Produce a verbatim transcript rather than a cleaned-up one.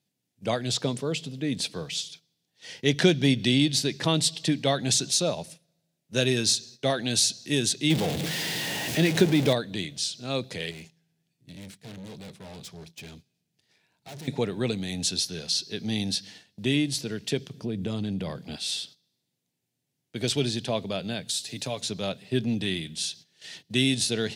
Darkness come first or the deeds first? It could be deeds that constitute darkness itself. That is, darkness is evil. And it could be dark deeds. Okay, you've kind of wrote that for all it's worth, Jim. I think what it really means is this. It means deeds that are typically done in darkness. Because what does he talk about next? He talks about hidden deeds. Deeds that are